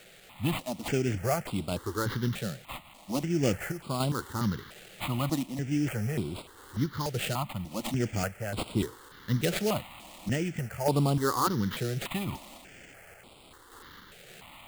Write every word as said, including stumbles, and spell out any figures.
This episode is brought to you by Progressive Insurance. Whether you love true crime or comedy, celebrity interviews or news, you call the shots on What's in Your Podcast too. And guess what? Now you can call them on your auto insurance too.